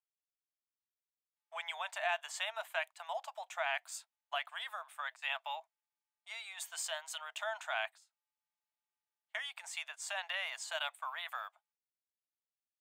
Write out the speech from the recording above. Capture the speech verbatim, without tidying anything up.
When you want to add the same effect to multiple tracks, like reverb for example, you use the sends and return tracks. Here you can see that send A is set up for reverb.